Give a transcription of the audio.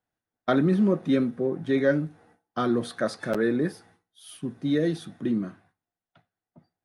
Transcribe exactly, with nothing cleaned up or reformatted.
Al mismo tiempo llegan a Los Cascabeles su tía y su prima.